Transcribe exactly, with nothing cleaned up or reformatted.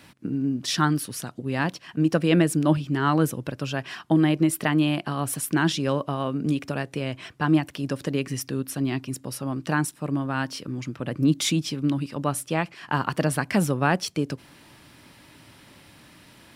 šancu sa ujať. My to vieme z mnohých nálezov, pretože on na jednej strane sa snažil niektoré tie pamiatky dovtedy existujúce nejakým spôsobom transformovať, môžeme povedať ničiť v mnohých oblastiach a, a teda zakazovať tieto